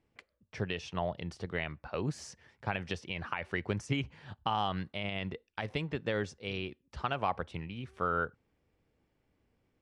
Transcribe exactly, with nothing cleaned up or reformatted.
traditional Instagram posts, kind of just in high frequency. Um, and I think that there's a ton of opportunity for